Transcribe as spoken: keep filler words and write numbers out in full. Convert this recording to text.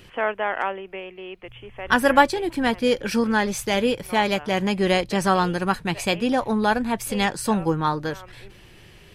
Sardar Ali Beyli, the chief editor. Azərbaycan hökuməti jurnalistləri fəaliyyətlərinə görə cəzalandırmaq məqsədi ilə onların həbsinə son qoymalıdır.